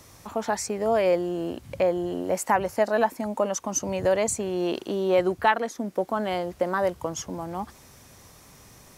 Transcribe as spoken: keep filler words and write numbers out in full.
Ha sido el, el establecer relación con los consumidores y, y educarles un poco en el tema del consumo, ¿no?